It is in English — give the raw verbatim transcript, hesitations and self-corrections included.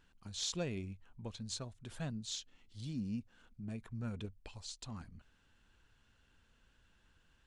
I slay, but in self-defence, ye make murder pastime.